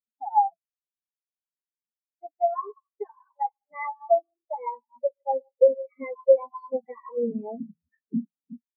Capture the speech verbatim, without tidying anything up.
her. The glass chocolate melted down because it had less sugar and milk.